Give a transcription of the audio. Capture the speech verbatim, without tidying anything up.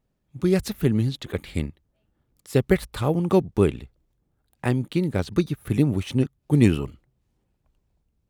بہٕ یژھہٕ فلمہ ہٕنز ٹکٹ ہیٚنۍ، ژے پٮ۪ٹھ تھاون گوٚو بٔلۍ، امہ کنۍ گژھٕ بہٕ یہ فلم وٕچھنہٕ کُنُے زوٚن۔